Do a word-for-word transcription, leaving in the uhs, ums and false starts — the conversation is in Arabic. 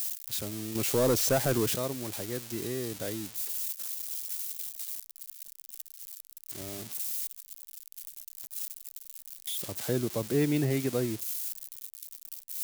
عشان مشوار الساحل وشرم والحاجات دي ايه بعيد. اه طب حلو، طب ايه مين هيجي طيب؟